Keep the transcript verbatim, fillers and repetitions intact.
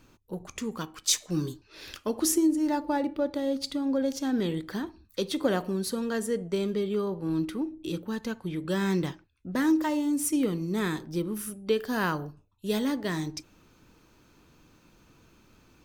okutuuka ku kikumi. Okusinziira ku alipoota y'ekitongole kya America ekikola ku nsonga z'eddembe ly'obuntu ekwata ku Uganda, banka y'ensi yonna gye buvuddeko awo yalaga nti